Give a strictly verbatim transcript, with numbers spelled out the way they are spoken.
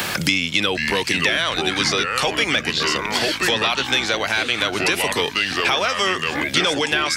be, you know, broken you know, down. Broken and it was a coping mechanism was a coping for a lot of things that were happening that were difficult. That were However, you know, we're now